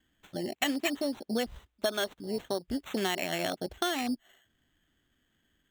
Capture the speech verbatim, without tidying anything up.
And since it's with the most useful groups in that area at the time,